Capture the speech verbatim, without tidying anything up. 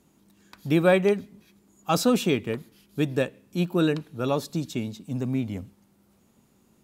divided associated with the equivalent velocity change in the medium.